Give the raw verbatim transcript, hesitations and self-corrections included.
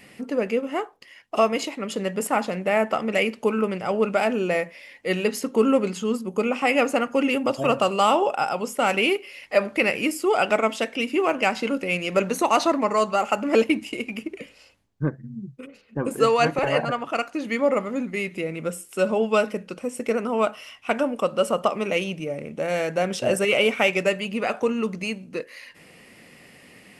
كنت بجيبها. اه ماشي، احنا مش هنلبسها عشان ده طقم العيد كله من اول بقى ال- اللبس كله بالشوز بكل حاجة، بس انا كل يوم بدخل اه. اطلعه ابص عليه، ممكن اقيسه اجرب شكلي فيه وارجع اشيله تاني، بلبسه عشر مرات بقى لحد ما العيد يجي. طب بس هو الفرق الفاكهة ان انا بقى. ما خرجتش بيه بره باب البيت يعني، بس هو كنت تحس كده ان هو حاجة مقدسة، طقم العيد يعني، ده ده مش زي اي حاجة، ده بيجي بقى كله جديد.